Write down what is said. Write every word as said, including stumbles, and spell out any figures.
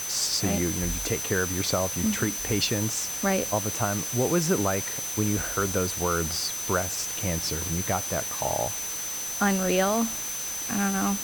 So right. you, you know, you take care of yourself, you mm-hmm. treat patients right. all the time. What was it like when you heard those words, breast cancer, when you got that call? Unreal. I don't know.